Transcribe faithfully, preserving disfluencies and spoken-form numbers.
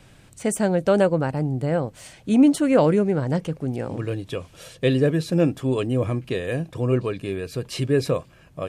세상을 떠나고 말았는데요. 이민 초기 어려움이 많았겠군요. 물론이죠. 엘리자베스는 두 언니와 함께 돈을 벌기 위해서 집에서